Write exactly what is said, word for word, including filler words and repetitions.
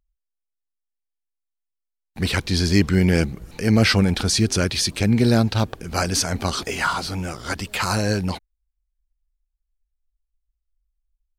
Mich hat diese Seebühne immer schon interessiert, seit ich sie kennengelernt habe, weil es einfach, ja, so eine radikal noch